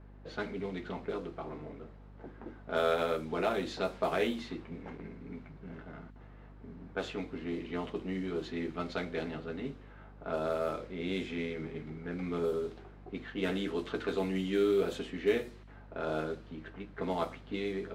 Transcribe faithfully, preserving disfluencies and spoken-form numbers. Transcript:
cinq millions d'exemplaires de par le monde. Euh, voilà, et ça, pareil, c'est une, une, une passion que j'ai entretenue ces vingt-cinq dernières années. Euh, et j'ai même euh, écrit un livre très très ennuyeux à ce sujet, euh, qui explique comment appliquer